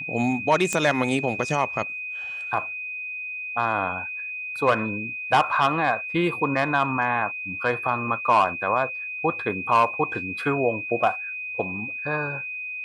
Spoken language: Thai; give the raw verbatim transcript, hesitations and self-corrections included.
ผมบอดี้สแลมอย่างนี้ผมก็ชอบครับครับอ่าส่วนดับพังอ่ะที่คุณแนะนำมาผมเคยฟังมาก่อนแต่ว่าพูดถึงพอพูดถึงชื่อวงปุ๊บอ่ะผมเออ